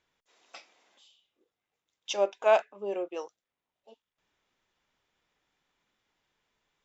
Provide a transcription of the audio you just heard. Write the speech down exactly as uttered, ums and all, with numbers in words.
четко вырубил